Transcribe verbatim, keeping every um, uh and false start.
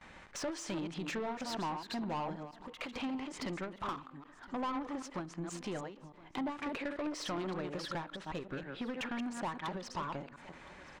So saying, he drew out a small skin wallet, which contained his tinder of punk, along with his flint and steel, and after carefully stowing away the scraps of paper, he returned the sack to his pocket.